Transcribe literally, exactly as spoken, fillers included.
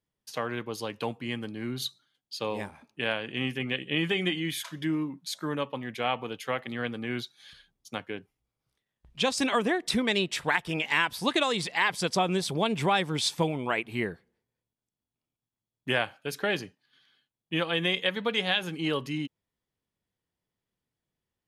started was like, don't be in the news. So yeah, yeah anything that anything that you do screwing up on your job with a truck and you're in the news, it's not good. Justin, are there too many tracking apps? Look at all these apps that's on this one driver's phone right here. Yeah, that's crazy. You know, and they everybody has an E L D